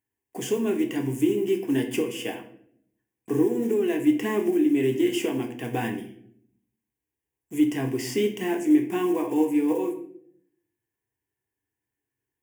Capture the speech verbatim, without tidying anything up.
Kusoma vitabu vingi kunachosha. Rundo la vitabu limerejeshwa maktabani. Vitabu sita vimepangwa ovyo ovyo.